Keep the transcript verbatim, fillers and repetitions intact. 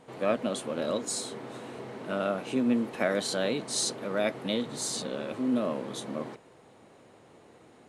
God knows what else. Uh, human parasites, arachnids, uh, who knows?